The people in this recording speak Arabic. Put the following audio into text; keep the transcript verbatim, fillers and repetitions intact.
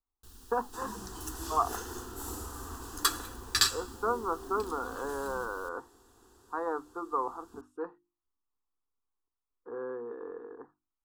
استنى استنى آه... حاجة بتبدأ بحرف الس. آه...